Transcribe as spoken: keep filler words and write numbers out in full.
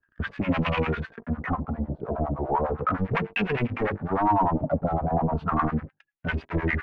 C M Os and companies around the world. Um, what do they get wrong about Amazon as they